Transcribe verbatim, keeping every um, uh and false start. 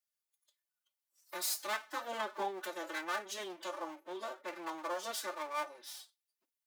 Es tracta d'una conca de drenatge interrompuda per nombroses serralades.